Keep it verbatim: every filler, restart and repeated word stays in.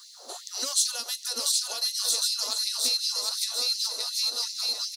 no solamente a los salvadoreños, sino a los argentinos, argentinos, argentinos.